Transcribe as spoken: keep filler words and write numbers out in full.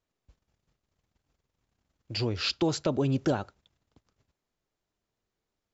джой что с тобой не так